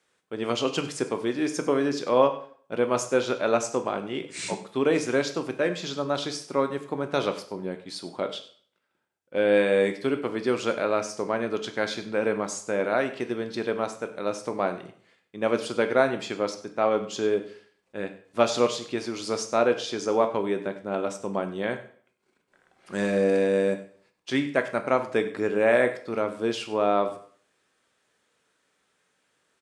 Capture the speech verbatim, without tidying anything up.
Ponieważ o czym chcę powiedzieć? Chcę powiedzieć o remasterze Elastomanii, o której zresztą wydaje mi się, że na naszej stronie w komentarzach wspomniał jakiś słuchacz, yy, który powiedział, że Elastomania doczekała się remastera i kiedy będzie remaster Elastomanii. I nawet przed nagraniem się was pytałem, czy yy, wasz rocznik jest już za stary, czy się załapał jednak na Elastomanię. Yy, czyli tak naprawdę grę, która wyszła w